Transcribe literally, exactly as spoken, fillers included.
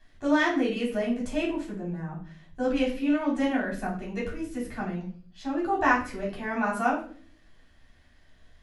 The landlady is laying the table for them now. There'll be a funeral dinner or something. The priest is coming. Shall we go back to it, Karamazov?